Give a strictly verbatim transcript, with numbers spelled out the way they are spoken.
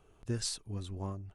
This was one.